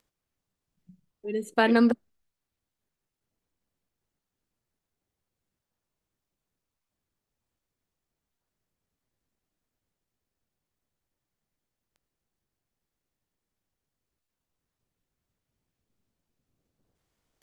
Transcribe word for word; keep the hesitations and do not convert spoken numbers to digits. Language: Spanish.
Eres para nombrar.